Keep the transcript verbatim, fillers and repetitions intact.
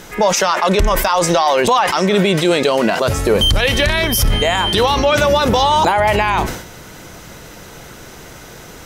Well, shot. I'll give him a thousand dollars. But I'm gonna be doing donut. Let's do it. Ready, James? Yeah. Do you want more than one ball? Not right now.